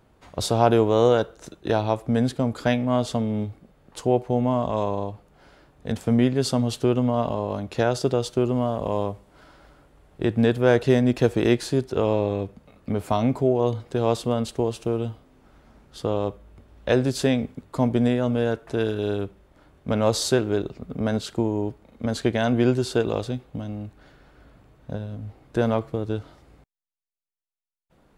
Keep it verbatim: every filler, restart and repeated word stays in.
Og så har det jo været, at jeg har haft mennesker omkring mig, som tror på mig, og en familie, som har støttet mig, og en kæreste, der har støttet mig, og et netværk herinde i Café Exit, og med fangekoret, det har også været en stor støtte. Så alle de ting kombineret med, at øh, man også selv vil. Man, skulle, man skal gerne ville det selv også, ikke? Men øh, det har nok været det.